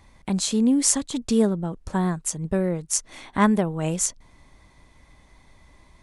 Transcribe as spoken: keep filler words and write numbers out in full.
and she knew such a deal about plants and birds and their ways.